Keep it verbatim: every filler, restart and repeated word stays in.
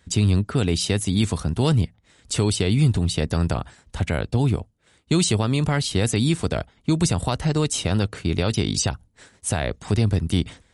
经营各类鞋子衣服很多年，球鞋、运动鞋等等，他这儿都有。有喜欢名牌鞋子衣服的，又不想花太多钱的，可以了解一下。在莆田本地，